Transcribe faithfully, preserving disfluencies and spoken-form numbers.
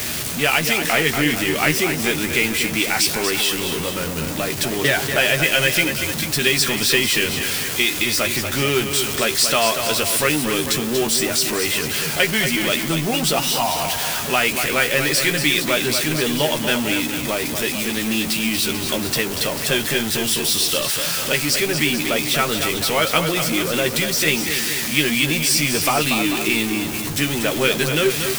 Yeah, I think I agree with you. I think that the game should be aspirational at the moment, like towards. Yeah. Like, I think, and I think today's conversation is like a good like start as a framework towards the aspiration. I agree with you. Like the rules are hard, like like, and it's going to be like there's going to be a lot of memory like that you're going to need to use on, on the tabletop, tokens, all sorts of stuff. Like it's going to be like challenging. So I, I'm with you, and I do think you know you need to see the value in doing that work. There's no